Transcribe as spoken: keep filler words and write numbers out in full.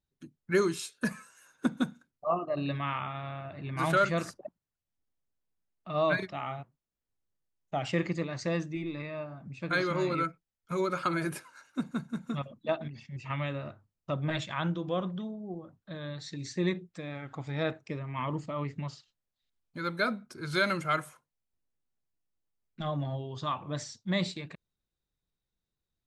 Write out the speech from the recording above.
روش. اه ده اللي مع اللي ذا معاهم في شارك. شاركس. اه ايوه بتاع بتاع شركة الأساس دي اللي هي مش فاكر ايوه اسمها هو ايه. ده، هو ده حماد. آه لا مش مش حمادة. طب ماشي، عنده برضو آه سلسلة آه كافيهات كده معروفة قوي في مصر. ايه ده بجد؟ ازاي انا مش عارفه؟ اه ما هو صعب، بس ماشي.